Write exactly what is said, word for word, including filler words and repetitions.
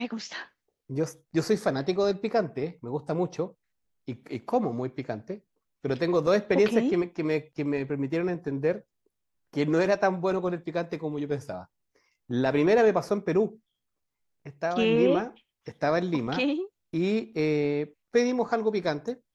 Me gusta. Yo, yo soy fanático del picante, me gusta mucho, y, y como muy picante, pero tengo dos experiencias okay. que, me, que, me, que me permitieron entender que no era tan bueno con el picante como yo pensaba. La primera me pasó en Perú. Estaba ¿Qué? en Lima, estaba en Lima, okay. y eh, pedimos algo picante,